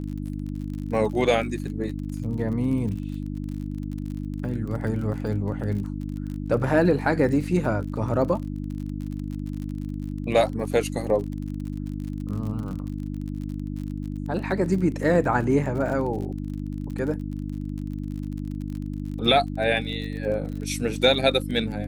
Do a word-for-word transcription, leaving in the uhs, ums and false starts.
موجودة عندي في البيت. جميل. حلو حلو حلو حلو. طب هل الحاجة دي فيها كهرباء؟ لا، ما فيهاش كهرباء. مم. هل الحاجة دي بيتقعد عليها بقى و... وكده؟ لا، يعني آه، مش مش ده الهدف منها يعني.